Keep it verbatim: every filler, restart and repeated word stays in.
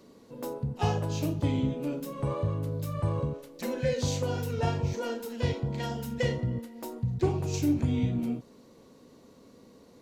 Argentine, tous les soirs la joie de récander ton sourire.